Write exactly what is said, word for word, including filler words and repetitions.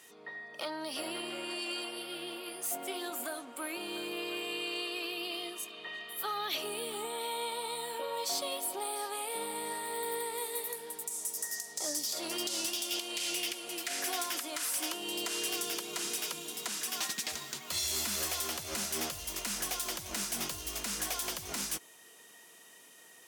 and He steals the breeze. For Him she's living, and she calls it sea.